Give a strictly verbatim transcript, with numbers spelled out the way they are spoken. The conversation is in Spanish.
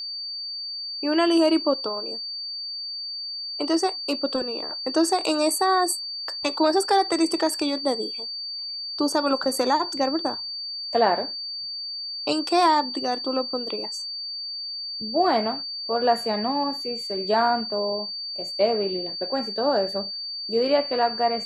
y una ligera hipotonía. Entonces, hipotonía. Entonces, en esas, eh, con esas características que yo te dije, tú sabes lo que es el Apgar, ¿verdad? Claro. ¿En qué Apgar tú lo pondrías? Bueno, por la cianosis, el llanto, que es débil y la frecuencia y todo eso, yo diría que el Apgar es